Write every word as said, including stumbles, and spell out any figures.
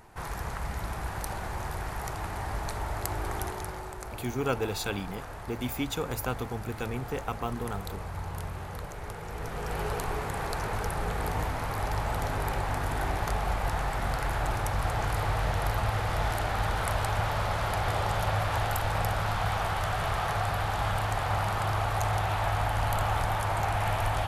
A chiusura delle saline, l'edificio è stato completamente abbandonato.